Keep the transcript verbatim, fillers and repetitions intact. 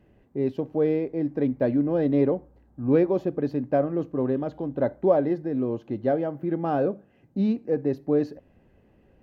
Eso fue el treinta y uno de enero. Luego se presentaron los problemas contractuales de los que ya habían firmado y eh, después